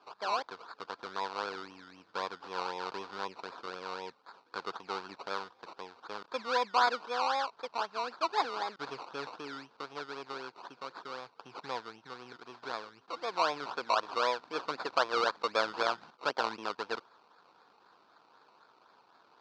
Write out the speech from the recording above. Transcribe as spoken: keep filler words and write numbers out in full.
Tak? To są takie nowe i bardzo różniące się tego, co było w liceum z podstawówką. To było bardzo ciekawe i zabawne. Będzie wcześniej pewnego rodzaju ekscytacja niż nowym, nowym rozdziałem. Podobało mi się bardzo. Jestem ciekawy, jak to będzie. Czekam na to.